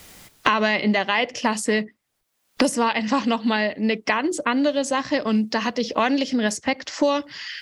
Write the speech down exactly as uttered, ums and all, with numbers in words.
Aber in der Reitklasse, das war einfach nochmal eine ganz andere Sache und da hatte ich ordentlichen Respekt vor.